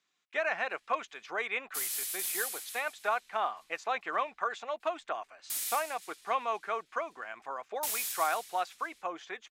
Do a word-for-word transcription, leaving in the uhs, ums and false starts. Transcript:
Get ahead of postage rate increases this year with Stamps dot com. It's like your own personal post office. Sign up with promo code PROGRAM for a four-week trial plus free postage